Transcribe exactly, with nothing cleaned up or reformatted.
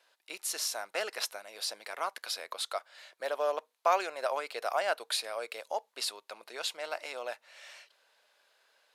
itsessään pelkästään ei ole se, mikä ratkaisee, koska meillä voi olla paljon niitä oikeita ajatuksia ja oikea oppisuutta, mutta jos meillä ei ole